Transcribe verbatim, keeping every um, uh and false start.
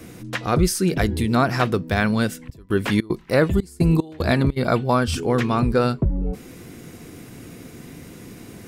Obviously, I do not have the bandwidth to review every single anime I watch or manga,